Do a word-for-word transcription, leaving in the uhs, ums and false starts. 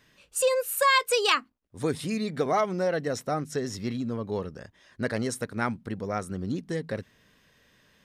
Сенсация! В эфире главная радиостанция звериного города. Наконец-то к нам прибыла знаменитая картина.